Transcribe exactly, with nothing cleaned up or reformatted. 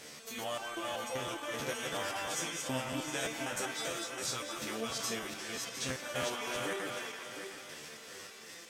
You want to know that content is something you want to check out.